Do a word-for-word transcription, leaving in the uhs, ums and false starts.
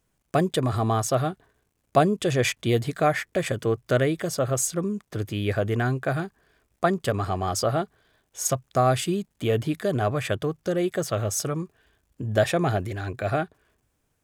पञ्चमः मासः पञ्चषष्ट्यधिकाष्टशतोत्तरैकसहस्रं तृतीयः दिनाङ्कः पञ्चमः मासः सप्ताशीत्यधिकनवशतोत्तरैकसहस्रं दशमः दिनाङ्कः